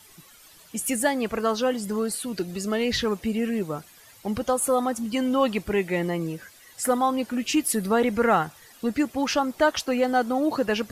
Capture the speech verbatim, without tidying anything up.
Истязания продолжались двое суток, без малейшего перерыва. Он пытался ломать мне ноги, прыгая на них. Сломал мне ключицу и два ребра. Лупил по ушам так, что я на одно ухо даже